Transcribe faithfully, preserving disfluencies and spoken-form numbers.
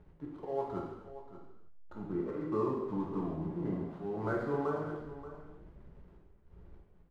In order to be able to do meaningful measurement,